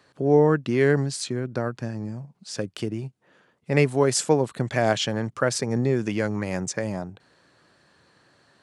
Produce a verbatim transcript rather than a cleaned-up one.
"Poor dear Monsieur d'Artagnan," said Kitty, in a voice full of compassion, and pressing anew the young man's hand.